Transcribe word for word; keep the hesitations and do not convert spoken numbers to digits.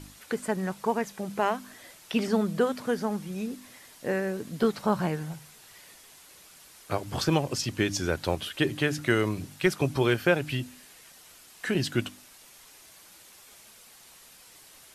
que ça ne leur correspond pas, qu'ils ont d'autres envies, euh, d'autres rêves. Alors, pour s'émanciper de ces attentes, qu'est-ce que, qu'est-ce qu'on pourrait faire et puis que risque-t-on